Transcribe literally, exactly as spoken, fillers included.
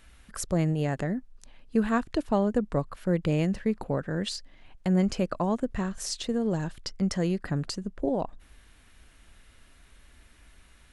explained the other. "You have to follow the brook for a day and three quarters, and then take all the paths to the left until you come to the pool."